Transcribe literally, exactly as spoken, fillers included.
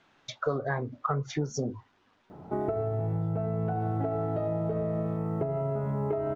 and confusing.